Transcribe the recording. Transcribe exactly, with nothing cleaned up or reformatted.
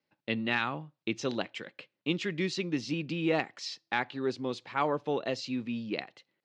And now it's electric. Introducing the Z D X, Acura's most powerful S U V yet.